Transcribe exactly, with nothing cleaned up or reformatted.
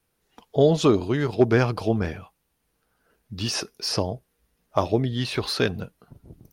onze rue Robert Grosmaire, dix, cent à Romilly-sur-Seine